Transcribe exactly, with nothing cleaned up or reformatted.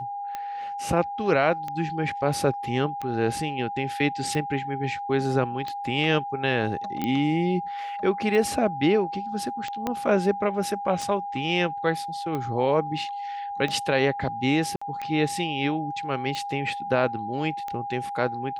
saturado dos meus passatempos, assim, eu tenho feito sempre as mesmas coisas há muito tempo, né? E eu queria saber o que que você costuma fazer para você passar o tempo, quais são seus hobbies para distrair a cabeça, porque assim, eu ultimamente tenho estudado muito, então tenho ficado muito